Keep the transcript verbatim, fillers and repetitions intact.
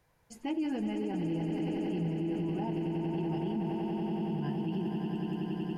Ministerio de Medio Ambiente y Medio Rural y Marino, Madrid.